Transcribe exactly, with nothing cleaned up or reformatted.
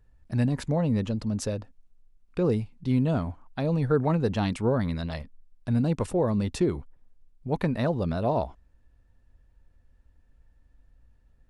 And the next morning the gentleman said, "Billy, do you know, I only heard one of the giants roaring in the night, and the night before only two. What can ail them at all?"